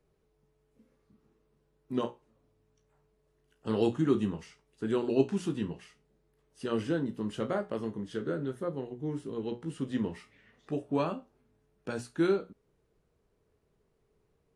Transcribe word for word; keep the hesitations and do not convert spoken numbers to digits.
Non. On le recule au dimanche. C'est-à-dire on le repousse au dimanche. Si un jeûne il tombe Shabbat, par exemple comme Shabbat, neuf Av, on le repousse, on le repousse au dimanche. Pourquoi? Parce que